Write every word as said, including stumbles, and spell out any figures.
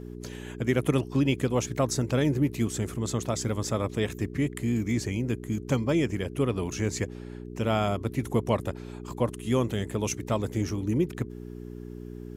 A diretora de clínica do Hospital de Santarém demitiu-se. A informação está a ser avançada pela R T P, que diz ainda que também a diretora da urgência terá batido com a porta. Recordo que ontem aquele hospital atingiu o limite que